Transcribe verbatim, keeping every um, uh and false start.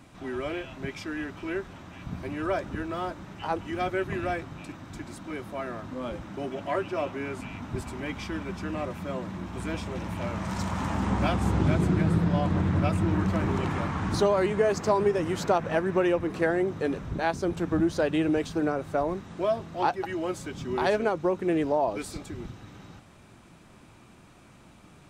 We run it, make sure you're clear. And you're right, you're not, you have every right to, to display a firearm. Right. But what our job is, is to make sure that you're not a felon in possession of a firearm. That's, that's against the law. That's what we're trying to look at. So are you guys telling me that you stop everybody open carrying and ask them to produce I D to make sure they're not a felon? Well, I'll I, give you one situation. I have not broken any laws. Listen to me.